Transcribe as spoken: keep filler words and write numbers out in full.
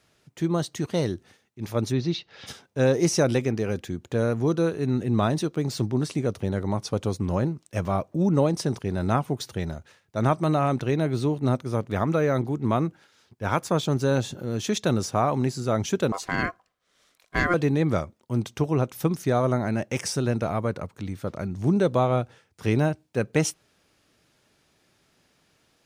Thomas Turel in Französisch, äh, ist ja ein legendärer Typ. Der wurde in, in Mainz übrigens zum Bundesliga-Trainer gemacht, zweitausendneun. Er war U neunzehn Trainer, Nachwuchstrainer. Dann hat man nach einem Trainer gesucht und hat gesagt, wir haben da ja einen guten Mann, der hat zwar schon sehr äh, schüchternes Haar, um nicht zu sagen schütternes Haar, aber den nehmen wir. Und Tuchel hat fünf Jahre lang eine exzellente Arbeit abgeliefert. Ein wunderbarer Trainer, der beste